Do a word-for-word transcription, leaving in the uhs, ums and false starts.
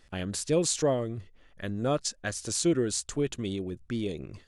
I am still strong, and not as the suitors twit me with being.